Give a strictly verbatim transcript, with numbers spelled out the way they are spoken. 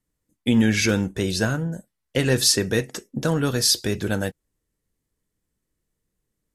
Une jeune paysanne élève ses bêtes dans le respect de la nature.